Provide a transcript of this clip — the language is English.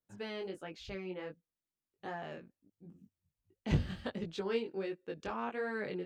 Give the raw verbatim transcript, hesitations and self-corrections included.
husband is like sharing a, a, a joint with the daughter, and